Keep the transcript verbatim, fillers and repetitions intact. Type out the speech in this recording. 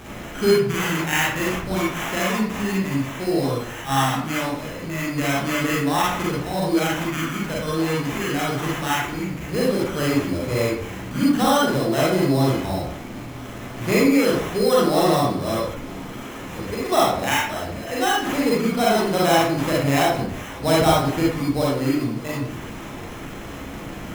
could be at this point seventeen and four. Um, you know, and uh, you know they lost to DePaul, who actually beat that earlier in the year. That was just last week. This is crazy. Okay, UConn is eleven and one at home. Xavier is four and one on the road. So think about that. Like, and not to say that UConn doesn't come back in the second half and wipe out the fifteen point lead and, and